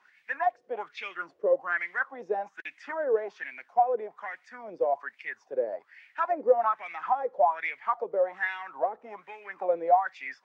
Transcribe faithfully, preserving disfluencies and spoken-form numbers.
The next bit of children's programming represents the deterioration in the quality of cartoons offered kids today. Having grown up on the high quality of Huckleberry Hound, Rocky and Bullwinkle, and the Archies,